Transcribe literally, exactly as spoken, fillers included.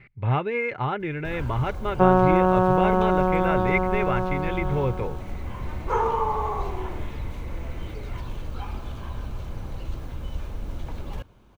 ભાવે આ નિર્ણય મહાત્મા ગાંધીએ અખબારમાં લખેલા લેખને વાંચીને લીધો હતો.